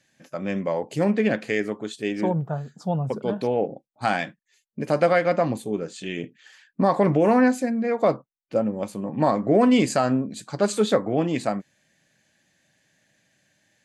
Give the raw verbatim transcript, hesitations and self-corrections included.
たメンバーを基本的には継続しているそうみたい。そうなんでこすよとね。と、はい。で、戦い方もそうだし、まあ、このボローニャ戦で良かったのは、その、まあ、ごーにーさん、形としてはごーにーさん